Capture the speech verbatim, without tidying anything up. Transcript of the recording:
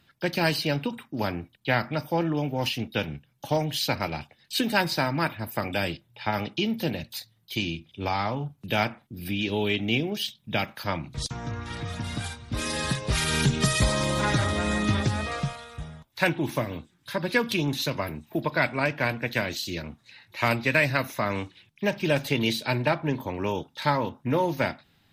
กระจายเสียงทุกๆวันจากนครหลวงวอชิงตันของสหรัฐซึ่งท่านสามารถรับฟังได้ทางอินเทอร์เน็ตที่ ลาว ดอท วี โอ เอ นิวส์ ดอท คอม ท่านผู้ฟังข้าพเจ้ากิ่งสวรรค์ผู้ประกาศรายการกระจายเสียงท่านจะได้รับฟังนักกีฬาเทนนิสอันดับหนึ่งของโลกเท่าโนวัค